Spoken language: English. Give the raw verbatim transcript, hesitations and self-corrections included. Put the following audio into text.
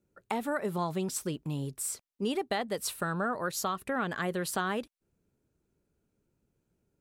ever-evolving sleep needs. Need a bed that's firmer or softer on either side?